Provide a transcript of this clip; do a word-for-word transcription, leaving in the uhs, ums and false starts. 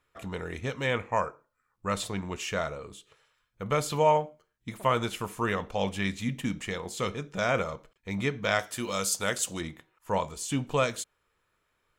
documentary, Hitman Hart, Wrestling with Shadows. And best of all, you can find this for free on Paul J's YouTube channel, so hit that up and get back to us next week for all the suplex,